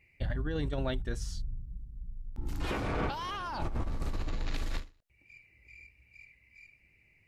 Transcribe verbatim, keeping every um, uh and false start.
Yeah, I really don't like this. Ah!